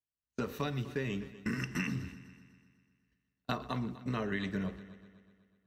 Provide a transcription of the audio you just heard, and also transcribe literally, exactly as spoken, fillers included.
The funny thing, I'm not really gonna